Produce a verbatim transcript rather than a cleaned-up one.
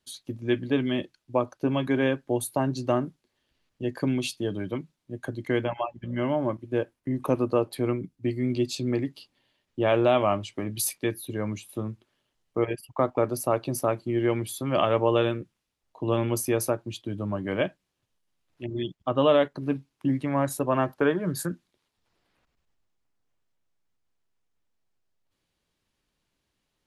gidilebilir mi? Baktığıma göre Bostancı'dan yakınmış diye duydum. Ya Kadıköy'den var mı bilmiyorum ama bir de Büyükada'da atıyorum bir gün geçirmelik yerler varmış. Böyle bisiklet sürüyormuşsun. Böyle sokaklarda sakin sakin yürüyormuşsun ve arabaların kullanılması yasakmış duyduğuma göre. Yani adalar hakkında bilgin varsa bana aktarabilir misin?